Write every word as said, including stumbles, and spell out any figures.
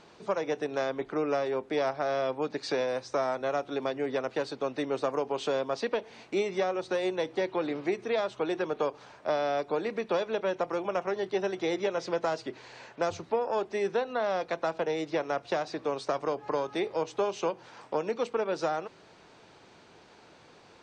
Φορά για την μικρούλα η οποία βούτυξε στα νερά του λιμανιού για να πιάσει τον Τίμιο Σταυρό, όπως μας είπε. Η ίδια άλλωστε είναι και κολυμβήτρια, ασχολείται με το ε, κολύμπι, το έβλεπε τα προηγούμενα χρόνια και ήθελε και η ίδια να συμμετάσχει. Να σου πω ότι δεν ε, κατάφερε η ίδια να πιάσει τον Σταυρό πρώτη, ωστόσο ο Νίκος Πρεβεζάνου